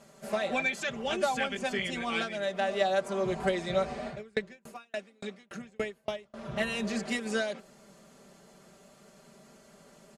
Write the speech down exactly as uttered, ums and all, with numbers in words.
fight. When they said one seventeen, one eleven, I thought, yeah, that's a little bit crazy. You know, it was a good fight. I think it was a good cruiserweight fight, and it just gives a